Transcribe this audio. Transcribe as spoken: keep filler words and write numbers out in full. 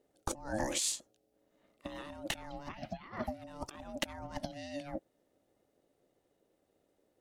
Course. And I don't care what, you know, I don't care what the